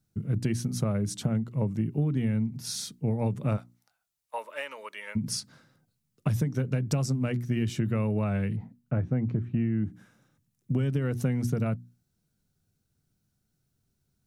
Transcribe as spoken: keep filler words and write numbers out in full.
a decent sized chunk of the audience or of a of an audience, I think that that doesn't make the issue go away. I think if you, where there are things that are